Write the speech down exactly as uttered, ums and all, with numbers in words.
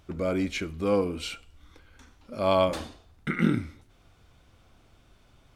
about each of those. Uh,